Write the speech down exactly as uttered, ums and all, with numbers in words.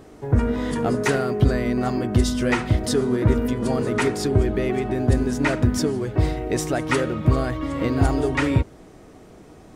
I'm done playing, I'ma get straight to it. If you wanna get to it, baby, then then there's nothing to it. It's like you're the blunt and I'm the weed.